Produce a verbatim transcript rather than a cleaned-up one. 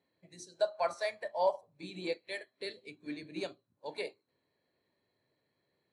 This is the percent of B reacted till equilibrium. Okay.